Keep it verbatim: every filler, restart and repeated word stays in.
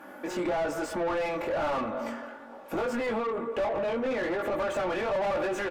with you guys this morning. Um, for those of you who don't know me or here for the first time, we do have a lot of visitors